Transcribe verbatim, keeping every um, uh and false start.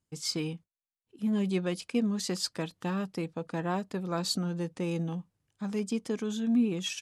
Іноді батьки мусять скартати і покарати власну дитину, але діти розуміють,